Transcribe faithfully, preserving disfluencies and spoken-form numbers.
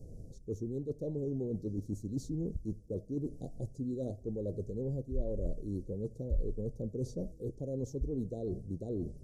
Resumiendo, estamos en un momento dificilísimo y cualquier actividad como la que tenemos aquí ahora y con esta, con esta empresa es para nosotros vital, vital.